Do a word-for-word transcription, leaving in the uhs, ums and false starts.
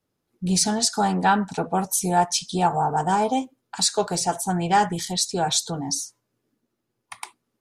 Gizonezkoengan proportzioa txikiagoa bada ere, asko kexatzen dira digestio astunez.